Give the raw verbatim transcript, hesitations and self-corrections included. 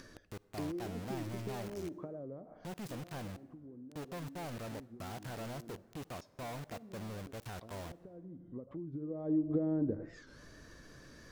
ติดต่อกันได้ง่ายๆและที่สำคัญคือต้องสร้างระบบสาธารณสุขที่สอดคล้องกับจำนวนประชากร